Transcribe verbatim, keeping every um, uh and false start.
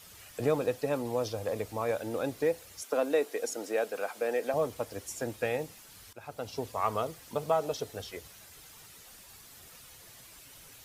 اليوم الاتهام الموجه لك مايا انه انت استغليتي اسم زياد الرحباني لهون فتره السنتين لحتى نشوف عمل، بس بعد ما شفنا شيء.